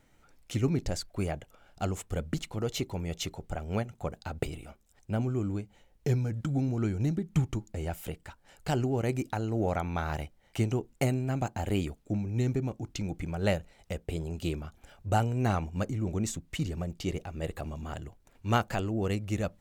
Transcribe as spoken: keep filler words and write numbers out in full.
kilomita squared aluf prabich kod ochiko mia ochiko prang'wen kod abiriyo. Nam Lolwe ema duong' moloyo nembe duto e Afrika kaluwore gi aluora mare, kendo en namba ariyo kuom nembe ma oting'o pi maler e piny ngima, bang' nam ma iluongo ni Superior mantiere Amerika mamalo. Ma kaluwore gi